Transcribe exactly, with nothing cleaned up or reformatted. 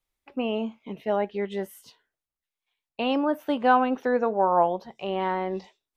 me and feel like you're just aimlessly going through the world and